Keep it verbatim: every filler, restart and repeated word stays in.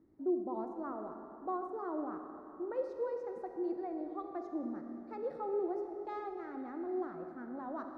ดูบอสเราอะบอสเราอะไม่ช่วยฉันสักนิดเลยในห้องประชุมอะแทนที่เขารู้ว่าฉันแก้งานนะมันหลายครั้งแล้วอะ